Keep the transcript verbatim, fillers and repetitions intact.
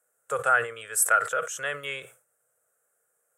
totalnie mi wystarcza, przynajmniej